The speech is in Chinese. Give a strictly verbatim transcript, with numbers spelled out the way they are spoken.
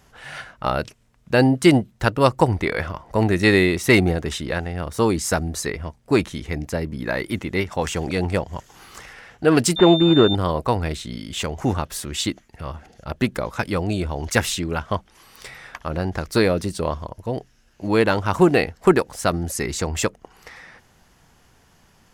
啊。咱正头拄仔讲到的吼，讲到这个生命就是安尼吼，所谓三世吼，过去、现在、未来一直咧互相影响吼。那么这种理论吼，讲还是上符合事实吼，啊比较较容易互接受啦吼。啊，咱读最后这段吼，讲有个人学分呢，忽略三世相续。